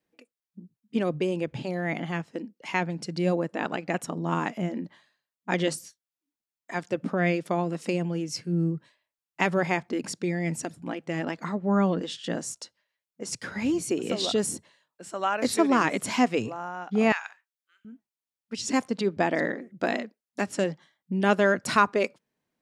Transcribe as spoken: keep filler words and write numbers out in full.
you know, being a parent and having having to deal with that, like that's a lot. And I just have to pray for all the families who ever have to experience something like that. Like our world is just, it's crazy. It's, it's just, it's a lot of It's shootings. a lot. It's heavy. Lot yeah. Of- mm-hmm. We just have to do better. But that's a, another topic